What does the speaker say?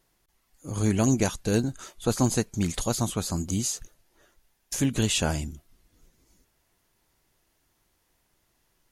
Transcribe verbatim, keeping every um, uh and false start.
Rue Langgarten, soixante-sept mille trois cent soixante-dix Pfülgrisheim